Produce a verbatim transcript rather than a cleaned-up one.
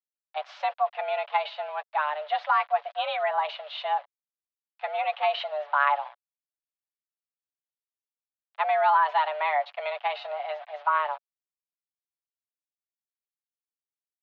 It's simple communication with God. And just like with any relationship, communication is vital. How many realize that in marriage, communication is, is vital?